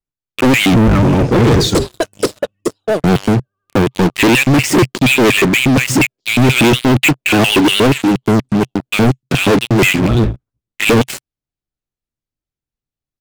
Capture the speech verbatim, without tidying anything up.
Não, não conheço. Eu achei mais sequinho, eu achei bem mais sequinho, eu achei bastante caldo, só assim, então, só de mexer, olha.